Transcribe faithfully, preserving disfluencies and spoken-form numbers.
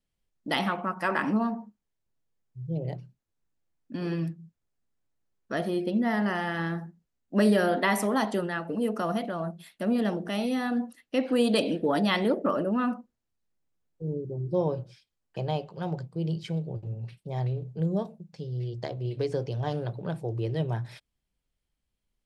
đại học hoặc cao đẳng đúng không? Đúng rồi đấy. Ừ. Vậy thì tính ra là bây giờ đa số là trường nào cũng yêu cầu hết rồi, giống như là một cái cái quy định của nhà nước rồi đúng không? Ừ, đúng rồi. Cái này cũng là một cái quy định chung của nhà nước, thì tại vì bây giờ tiếng Anh là cũng là phổ biến rồi mà.